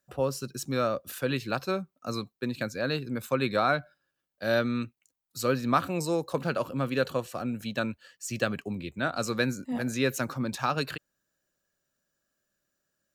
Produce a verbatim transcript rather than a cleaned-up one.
postet, ist mir völlig Latte. Also bin ich ganz ehrlich, ist mir voll egal. Ähm, soll sie machen so, kommt halt auch immer wieder drauf an, wie dann sie damit umgeht. Ne? Also wenn, ja. wenn sie jetzt dann Kommentare kriegt,